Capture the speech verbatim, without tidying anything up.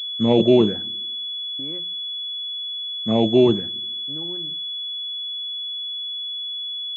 موجودة. ي موجودة. نون